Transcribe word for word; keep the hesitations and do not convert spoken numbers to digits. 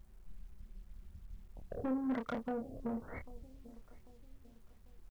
фильм роковой флеш.